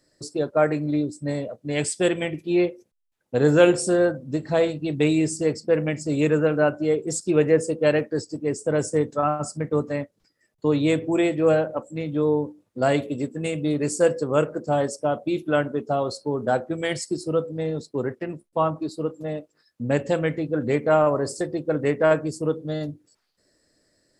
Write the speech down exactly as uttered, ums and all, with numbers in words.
उसके अकॉर्डिंगली उसने अपने एक्सपेरिमेंट किए, रिजल्ट्स दिखाई कि भाई इस एक्सपेरिमेंट से ये रिजल्ट आती है, इसकी वजह से कैरेक्टरिस्टिक इस तरह से ट्रांसमिट होते हैं। तो ये पूरे जो है अपनी जो लाइक जितनी भी रिसर्च वर्क था इसका पी प्लांट पे था, उसको डॉक्यूमेंट्स की सूरत में, उसको रिटन फॉर्म की सूरत में, मैथमेटिकल डेटा और स्टैटिस्टिकल डेटा की सूरत में